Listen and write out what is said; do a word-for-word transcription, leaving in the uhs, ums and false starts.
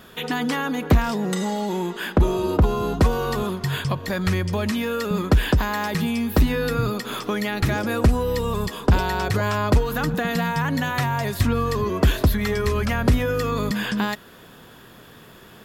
Na nyame ka wo bo bo bo open me bonio I dream feel onyanka me wo abrabo sometimes I na I slow to you onyamio